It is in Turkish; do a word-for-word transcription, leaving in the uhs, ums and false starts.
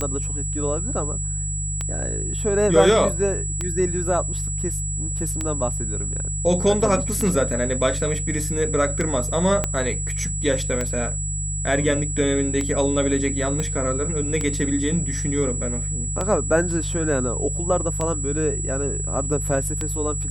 da çok etkili olabilir ama yani şöyle yo, ben yo. yüzde yüzde elli yüzde altmışlık kes, kesimden bahsediyorum yani. O konuda yani, haklısın zaten. Hani başlamış birisini bıraktırmaz ama hani küçük yaşta mesela ergenlik dönemindeki alınabilecek yanlış kararların önüne geçebileceğini düşünüyorum ben o filmin. Bak abi bence şöyle yani okullarda falan böyle yani harbiden felsefesi olan